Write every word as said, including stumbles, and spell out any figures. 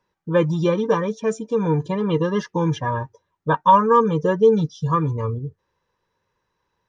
و دیگری برای کسی که ممکنه مدادش گم شود و آن را مداد نیکی‌ها می‌نامیم.